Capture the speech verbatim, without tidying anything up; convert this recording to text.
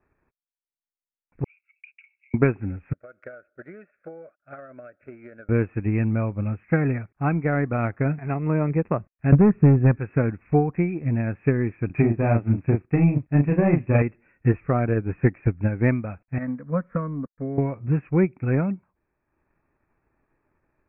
Business, a podcast produced for R M I T University in Melbourne, Australia. I'm Gary Barker. And I'm Leon Gittler. And this is episode forty in our series for two thousand fifteen. And today's date is Friday the sixth of November. And what's on for this week, Leon?